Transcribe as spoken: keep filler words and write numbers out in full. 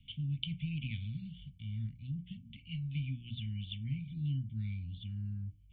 to Wikipedia are opened in the user's regular browser.